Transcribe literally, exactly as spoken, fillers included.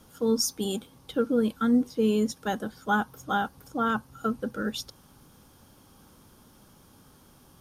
full speed, totally unfazed by the flap, flap, flap of the burst.